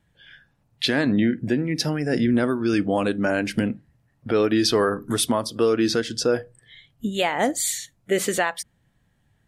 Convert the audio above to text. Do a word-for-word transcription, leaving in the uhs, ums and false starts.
Jen, you didn't you tell me that you never really wanted management abilities or responsibilities, I should say? Yes, this is absolutely